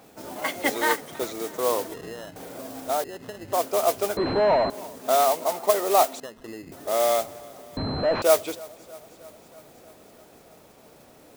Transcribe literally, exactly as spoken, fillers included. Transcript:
because, of the, because of the throw. Yeah. Uh, yeah I've, done, I've done it before. Uh, I'm, I'm quite relaxed. Uh, I've just